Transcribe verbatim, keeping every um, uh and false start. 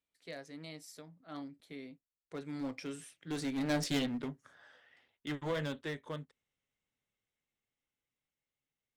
que hacen esto, aunque pues muchos lo siguen haciendo. Y bueno, te conté